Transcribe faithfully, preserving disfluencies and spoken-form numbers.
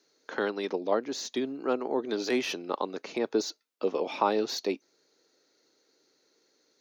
currently the largest student-run organization on the campus of Ohio State.